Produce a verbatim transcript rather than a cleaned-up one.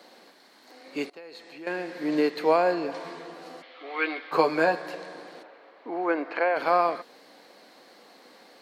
Était-ce bien une étoile ou une comète ou une très rare